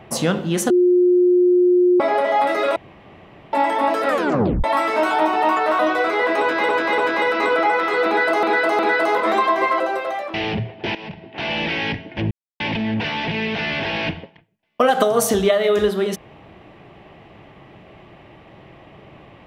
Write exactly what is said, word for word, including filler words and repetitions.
y esa Hola a todos, el día de hoy les voy a